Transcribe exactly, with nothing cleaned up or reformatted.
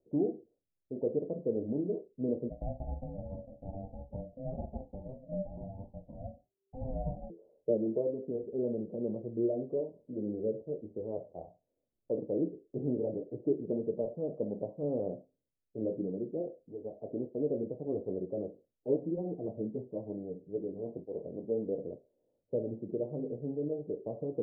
tú, en cualquier parte del mundo, menos en... También podemos ser el americano más blanco del universo y se va a otro país, es inmigrante. Es que como te pasa, como pasa en Latinoamérica, aquí en España también pasa con los americanos. Odian a la gente de Estados Unidos, de que no la soportan, no pueden verla. O sea, que ni siquiera es un tema que pasa